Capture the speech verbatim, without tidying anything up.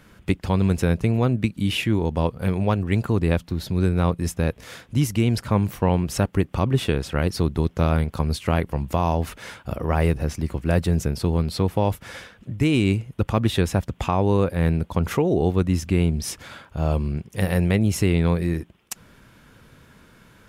big tournaments. And I think one big issue about, and one wrinkle they have to smoothen out is that these games come from separate publishers, right? So Dota and Counter-Strike from Valve, uh, Riot has League of Legends, and so on and so forth. They, the publishers, have the power and control over these games. Um, and, and many say, you know, it,